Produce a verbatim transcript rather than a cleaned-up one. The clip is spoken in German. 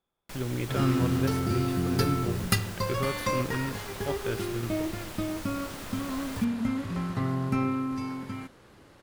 Kilometer nordwestlich von Limburg und gehört zum Innenokres Limburg.